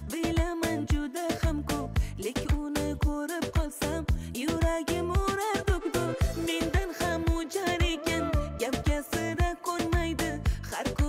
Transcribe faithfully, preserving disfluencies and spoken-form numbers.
Bilaman juda ham ko'p, lekin uni ko'rib qolsam yuragim urar duk-duk. Mendan ham o'jar ekan, gapga sira ko'nmaydi. Har